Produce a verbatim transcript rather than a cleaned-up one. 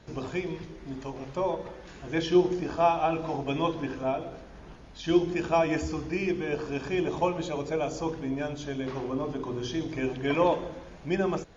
שבחים מתורתו, אז יש שיעור פתיחה על קורבנות בכלל, שיעור פתיחה יסודי והכרחי לכל מי שרוצה לעסוק בעניין של קורבנות וקודשים, כהרגלו מן המסורת.